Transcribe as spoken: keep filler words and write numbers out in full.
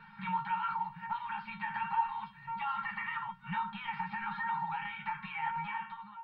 Último trabajo. Ahora sí te atrapamos. Ya te tenemos. No quieres hacernos una jugarreta, Pierre. Ya todo...